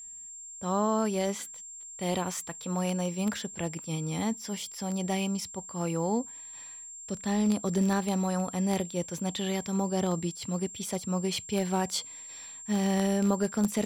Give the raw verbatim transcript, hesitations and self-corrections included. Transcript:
To jest teraz takie moje największe pragnienie, coś, co nie daje mi spokoju, totalnie odnawia moją energię, to znaczy, że ja to mogę robić, mogę pisać, mogę śpiewać, yy, mogę koncertować,